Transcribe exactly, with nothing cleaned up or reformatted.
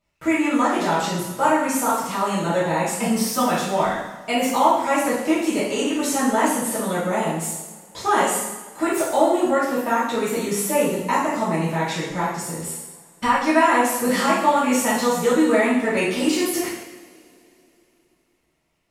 Premium luggage options, buttery soft Italian leather bags, and so much more. And it's all priced at fifty to eighty percent less than similar brands. Plus, Quince only works with factories that use safe and ethical manufacturing practices. Pack your bags with high-quality essentials you'll be wearing for vacations to